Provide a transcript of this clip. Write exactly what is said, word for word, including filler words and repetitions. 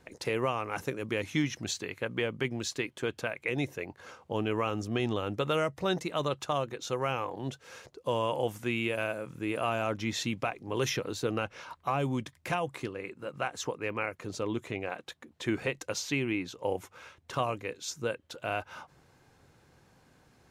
Tehran, I think there'd be a huge mistake. It'd be a big mistake to attack anything on Iran's mainland. But there are plenty other targets around uh, of the uh, the I R G C-backed militias, and uh, I would calculate that that's what the Americans are looking at, to hit a series of targets that uh,